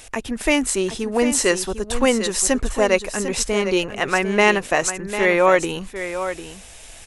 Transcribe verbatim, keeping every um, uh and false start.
I can fancy he winces with a twinge of sympathetic understanding at my manifest inferiority.